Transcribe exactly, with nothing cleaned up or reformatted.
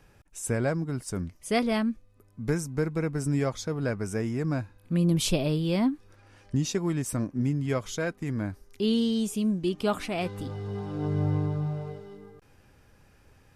Selam Gülsüm. Selam. Biz bir-birimizni yaxshi bilamiz, ayyimi? Menimcha ayyi. Nechta o'ylaysan, men yaxshi ataymi? Ey, sen bek yaxshi atay.